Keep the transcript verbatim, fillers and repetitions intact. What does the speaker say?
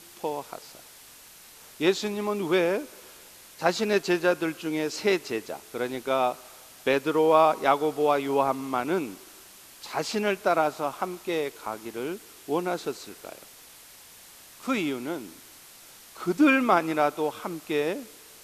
싶어하사. 예수님은 왜 자신의 제자들 중에 세 제자, 그러니까 베드로와 야고보와 요한만은 자신을 따라서 함께 가기를 원하셨을까요? 그 이유는 그들만이라도 함께